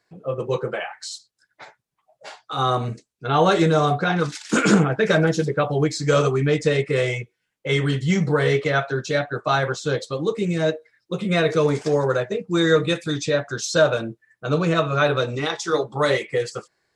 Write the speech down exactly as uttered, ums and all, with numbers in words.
of the book of Acts. Um, and I'll let you know, I'm kind of, I think I mentioned a couple of weeks ago that we may take a, a review break after chapter five or six, but looking at, looking at it going forward, I think we'll get through chapter seven, and then we have kind of a natural break as the